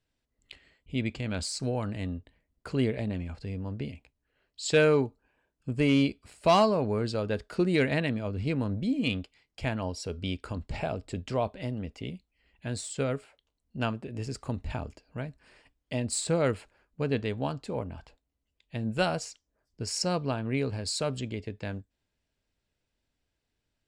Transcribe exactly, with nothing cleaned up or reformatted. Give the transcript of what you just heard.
He became a sworn and clear enemy of the human being. So the followers of that clear enemy of the human being can also be compelled to drop enmity and serve. Now, this is compelled, right? And serve whether they want to or not. And thus, the sublime real has subjugated them